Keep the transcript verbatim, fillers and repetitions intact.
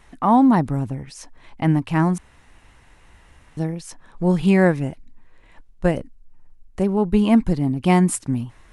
All my brothers and the counselors will hear of it, but they will be impotent against me.